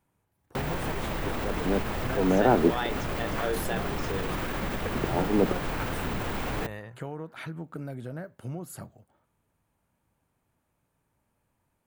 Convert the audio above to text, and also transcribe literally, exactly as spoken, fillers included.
네. 겨울옷 할부 끝나기 전에 봄옷 사고.